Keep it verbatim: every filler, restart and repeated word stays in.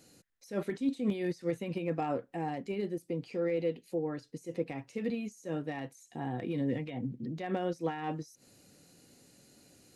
So for teaching use, we're thinking about uh, data that's been curated for specific activities. So that's, uh, you know, again, demos, labs,